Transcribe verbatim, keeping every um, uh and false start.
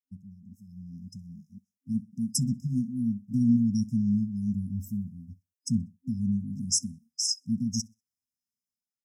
Like, like to the point where they know they can no longer afford to buy any of these things. Like, they just